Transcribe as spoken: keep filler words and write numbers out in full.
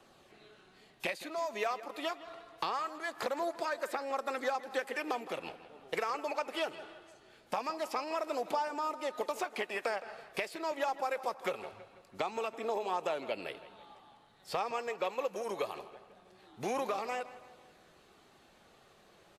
Casino ව්‍යාපෘතියක් ආණ්ඩුවේ ක්‍රමෝපායක සංවර්ධන ව්‍යාපෘතියක් හැටියට නම් කරනවා. ඒක ආණ්ඩුව මොකද්ද කියන්නේ? තමන්ගේ සංවර්ධන උපාය මාර්ගයේ කොටසක් හැටියට කැසිනෝ ව්‍යාපාරය පත් කරනවා. ගම්වලත් ඉන්න ඔහොම ආදායම් ගන්නයි. සාමාන්‍යයෙන් ගම්වල බූරු ගහනවා. බූරු ගහන